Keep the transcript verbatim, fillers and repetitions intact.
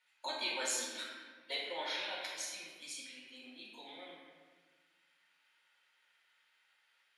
Côté loisirs, les plongeurs apprécient une visibilité unique au monde.